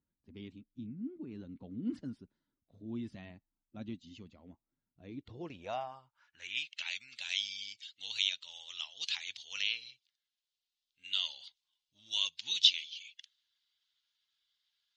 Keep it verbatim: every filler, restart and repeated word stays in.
这边一听英国人工程师，可以噻，那就继续叫嘛。哎，托尼啊，你介唔介意我係一個老太婆呢 ？No， 我不介意。